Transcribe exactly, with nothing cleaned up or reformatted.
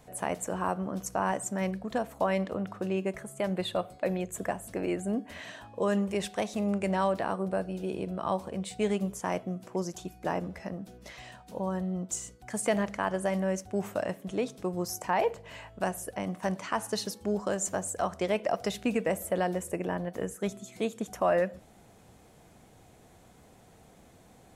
Zeit zu haben. Und zwar ist mein guter Freund und Kollege Christian Bischoff bei mir zu Gast gewesen. Und wir sprechen genau darüber, wie wir eben auch in schwierigen Zeiten positiv bleiben können. Und Christian hat gerade sein neues Buch veröffentlicht, Bewusstheit, was ein fantastisches Buch ist, was auch direkt auf der Spiegel-Bestsellerliste gelandet ist. Richtig, richtig toll.